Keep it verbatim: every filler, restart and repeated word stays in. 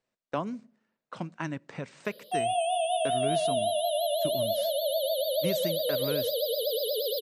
dann kommt eine perfekte Erlösung zu uns. Wir sind erlöst.